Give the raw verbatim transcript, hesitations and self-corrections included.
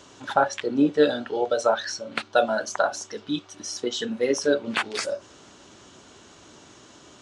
umfasste Nieder- und Obersachsen, damals das Gebiet zwischen Weser und Oder.